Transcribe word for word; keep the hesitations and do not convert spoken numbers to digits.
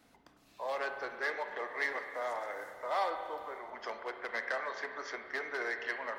Ahora entendemos que el río está, está alto, pero escucha, un puente mecano siempre se entiende de que es una